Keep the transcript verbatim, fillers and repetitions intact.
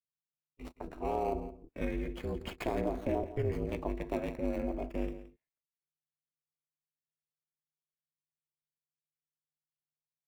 Instagram, euh, YouTube, tout ça arrive à faire une journée complète avec euh, la batterie.